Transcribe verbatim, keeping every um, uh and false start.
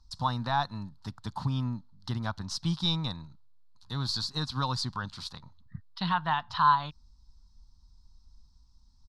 explained that, and the, the Queen getting up and speaking, and it was just, it's really super interesting. To have that tie.